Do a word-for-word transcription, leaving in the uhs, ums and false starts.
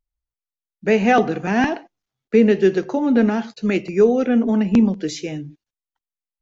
By helder waar binne der de kommende nacht meteoaren oan 'e himel te sjen.